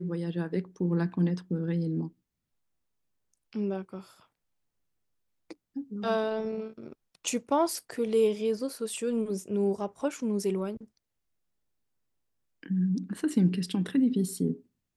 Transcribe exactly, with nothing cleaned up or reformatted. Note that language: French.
voyager avec pour la connaître réellement. D'accord. Alors, Euh, Tu penses que les réseaux sociaux nous, nous rapprochent ou nous éloignent? hum, ça, c'est une question très difficile.